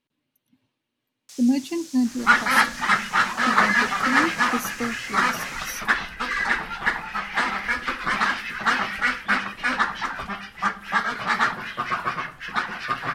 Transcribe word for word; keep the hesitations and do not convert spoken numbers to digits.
The merchant turned to a customer. He wanted three Bristol flasks.